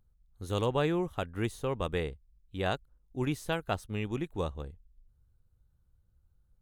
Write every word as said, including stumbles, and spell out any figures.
জলবায়ুৰ সাদৃশ্যৰ বাবে ইয়াক "উৰিষ্যাৰ কাশ্মীৰ" বুলি কোৱা হয়।